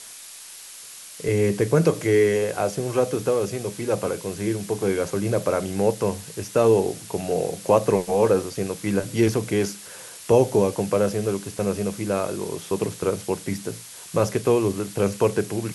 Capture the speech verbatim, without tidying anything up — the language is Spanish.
Eh, te cuento que hace un rato estaba haciendo fila para conseguir un poco de gasolina para mi moto. He estado como cuatro horas haciendo fila y eso que es poco a comparación de lo que están haciendo fila los otros transportistas, más que todos los del transporte público.